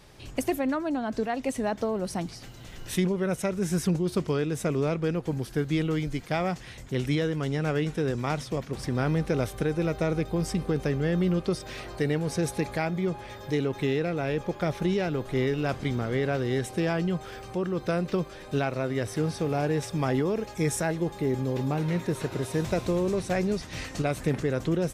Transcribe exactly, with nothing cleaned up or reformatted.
Este fenómeno natural que se da todos los años. Sí, muy buenas tardes, es un gusto poderles saludar. Bueno, como usted bien lo indicaba, el día de mañana veinte de marzo, aproximadamente a las tres de la tarde con cincuenta y nueve minutos, tenemos este cambio de lo que era la época fría a lo que es la primavera de este año. Por lo tanto, la radiación solar es mayor, es algo que normalmente se presenta todos los años. Las temperaturas